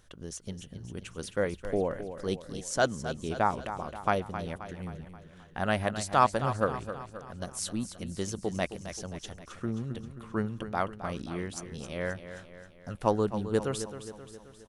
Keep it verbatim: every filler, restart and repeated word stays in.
of this engine, which was very poor, as Blakely suddenly gave out about five in the afternoon, and I had to stop in a hurry, and that sweet invisible mechanism which had crooned and crooned about my ears in the air and followed me whithersoever